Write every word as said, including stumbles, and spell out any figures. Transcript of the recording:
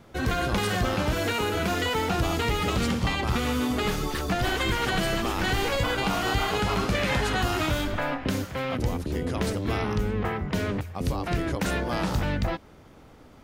Here comes the mob.